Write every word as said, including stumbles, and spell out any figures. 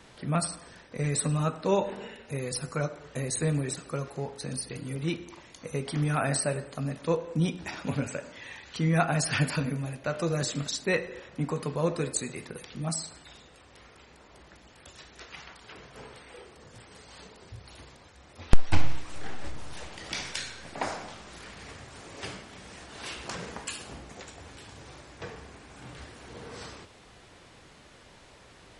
きます。えー、その後、えー、桜、えー、末森桜子先生により、えー、君は愛されたためとに、ごめんなさい。君は愛されたため生まれたと題しまして、御言葉を取り次いでいただきます。